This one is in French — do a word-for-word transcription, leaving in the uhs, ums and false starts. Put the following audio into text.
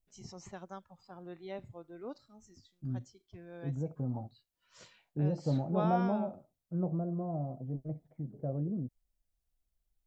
Ils s'en servent d'un pour faire le lièvre de l'autre, hein, c'est une Mm. pratique euh, assez Exactement. courante. Euh, Exactement. soit... Normalement, normalement, je m'excuse, Caroline.